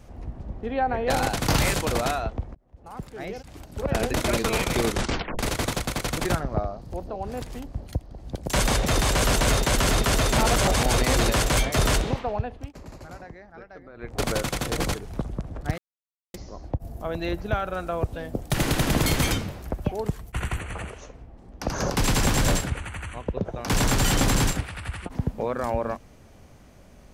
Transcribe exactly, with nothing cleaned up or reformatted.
சரியா நான் நேர் போடுவா நைஸ் குதிரானுங்களா ஒருத்த one H P ஒருத்த one H P நல்ல டாக் நல்ல டாக் ரெட் பேர் நைஸ் அவன் இந்த எட்ஜ்ல ஆடுறான்டா ஒருத்தன் போடு ஆப்போஸ்டான் ஓடுறான் ஓடுறான்